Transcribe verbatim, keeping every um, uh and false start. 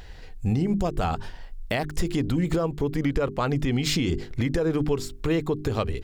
নিম পাতা এক থেকে দুই গ্রাম প্রতি লিটার পানিতে মিশিয়ে লিটারের উপর স্প্রে করতে হবে।